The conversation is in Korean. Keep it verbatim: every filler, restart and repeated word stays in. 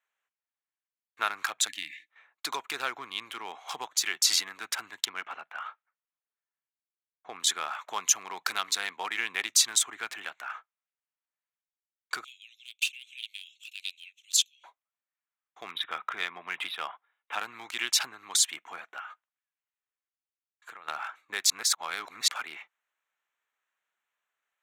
나는 갑자기 뜨겁게 달군 인두로 허벅지를 지지는 듯한 느낌을 받았다. 홈즈가 권총으로 그 남자의 머리를 내리치는 소리가 들렸다. 그가 얼굴에 피를 흘리며 바닥에 널브러지고 홈즈가 그의 몸을 뒤져 다른 무기를 찾는 모습이 보였다. 그러다 내 진네스어의 음팔이